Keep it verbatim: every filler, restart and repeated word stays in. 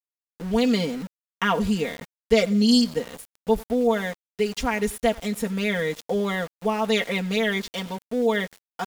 women out here that need this before they try to step into marriage, or while they're in marriage and before a